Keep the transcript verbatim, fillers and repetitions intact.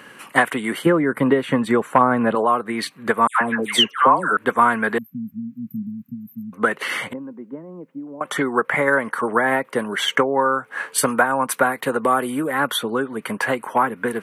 After you heal your conditions, you'll find that a lot of these divine divine medicines. But in the beginning, if you want to repair and correct and restore some balance back to the body, you absolutely can take quite a bit of